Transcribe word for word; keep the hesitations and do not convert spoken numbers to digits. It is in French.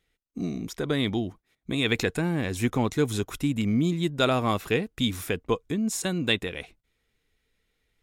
Hum, c'était bien beau. Mais avec le temps, ce vieux compte-là vous a coûté des milliers de dollars en frais, puis vous ne faites pas une scène d'intérêt.